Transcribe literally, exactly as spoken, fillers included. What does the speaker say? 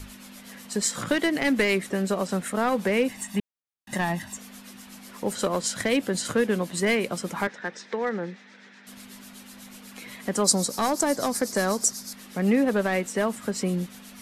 Ze schudden en beefden zoals een vrouw beeft die krijgt. Of zoals schepen schudden op zee als het hard gaat stormen. Het was ons altijd al verteld, maar nu hebben wij het zelf gezien.